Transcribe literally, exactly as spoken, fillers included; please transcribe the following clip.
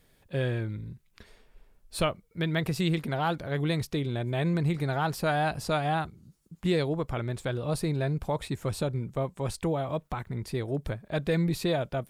Øhm, så, men man kan sige helt generelt, at reguleringsdelen er den anden, men helt generelt så er, så er bliver Europaparlamentsvalget også en eller anden proxy for sådan, hvor, hvor stor er opbakningen til Europa. At dem, vi ser, der,